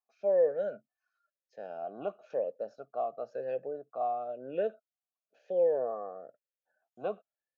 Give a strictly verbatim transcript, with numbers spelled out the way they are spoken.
for는 자, look for 어디다 쓸까? 어디다 써야 잘 보일까? look for look